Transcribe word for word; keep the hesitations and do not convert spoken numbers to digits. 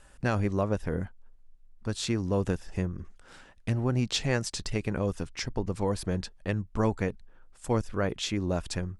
Now he loveth her, but she loatheth him. And when he chanced to take an oath of triple divorcement, and broke it, forthright she left him.